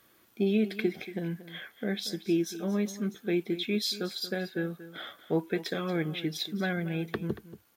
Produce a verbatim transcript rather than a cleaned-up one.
The Yucatecan recipes always employ the juice of Seville or bitter oranges for marinating.